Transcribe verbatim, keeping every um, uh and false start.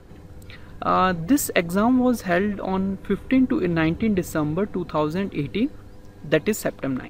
Uh, this exam was held on fifteenth to nineteenth December two thousand eighteen, that is September ninth.